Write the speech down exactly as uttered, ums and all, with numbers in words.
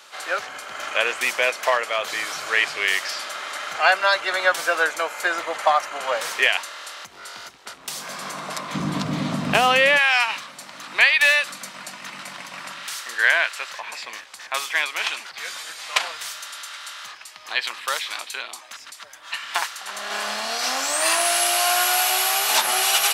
Yep. That is the best part about these race weeks. I'm not giving up until there's no physical possible way. Yeah. Hell yeah! Made it! Congrats, that's awesome. How's the transmission? Good, it's solid. Nice and fresh now too.